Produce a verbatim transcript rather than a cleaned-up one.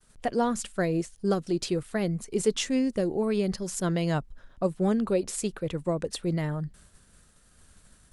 That last phrase, lovely to your friends, is a true though oriental summing up of one great secret of Robert's renown.